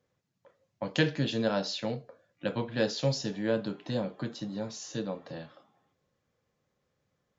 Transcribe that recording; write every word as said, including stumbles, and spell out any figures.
En quelques générations, la population s'est vue adopter un quotidien sédentaire.